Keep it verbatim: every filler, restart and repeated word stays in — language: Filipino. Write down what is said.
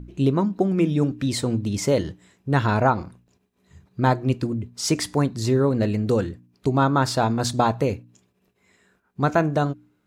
limampu milyong pisong diesel na harang. Magnitude six point zero na lindol, tumama sa Masbate. Matandang